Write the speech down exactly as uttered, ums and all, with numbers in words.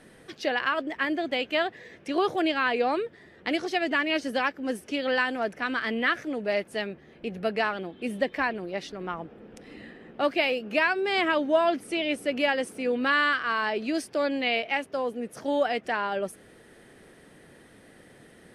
של האנדרטייקר, תראו איך הוא נראה היום. אני חושבת, דניאל, שזה רק מזכיר לנו עד כמה אנחנו בעצם התבגרנו, הזדקנו, יש לומר. אוקיי, גם הוורלד סיריס הגיע לסיומה, היוסטון אסטרוס ניצחו את הלוס